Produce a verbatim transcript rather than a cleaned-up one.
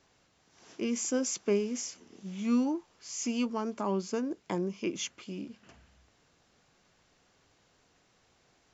Acexspade You C one thousand and H P